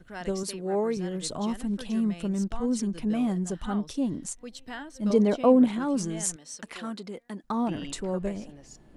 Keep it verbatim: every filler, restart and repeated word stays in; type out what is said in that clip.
Those warriors often came from imposing commands upon kings, and in their own houses accounted it an honor to obey.